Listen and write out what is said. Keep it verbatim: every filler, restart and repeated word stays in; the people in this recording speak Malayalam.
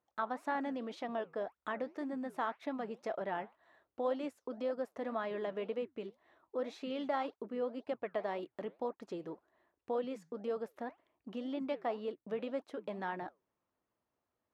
അവസാന നിമിഷങ്ങൾക്ക് അടുത്തുനിന്ന് സാക്ഷ്യം വഹിച്ച ഒരാൾ പോലീസ് ഉദ്യോഗസ്ഥരുമായുള്ള വെടിവയ്പിൽ ഒരു ഷീൽഡായി ഉപയോഗിക്കപ്പെട്ടതായി റിപ്പോർട്ട് ചെയ്തു. പോലീസ് ഉദ്യോഗസ്ഥർ ഗില്ലിന്റെ കയ്യിൽ വെടിവെച്ചു എന്നാണ്